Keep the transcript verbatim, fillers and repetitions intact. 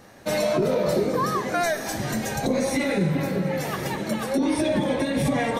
Question. Who's important for